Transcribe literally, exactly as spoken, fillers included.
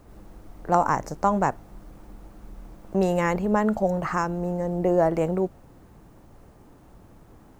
เราอาจจะต้องแบบมีงานที่มั่นคงทำมีเงินเดือนเลี้ยงดู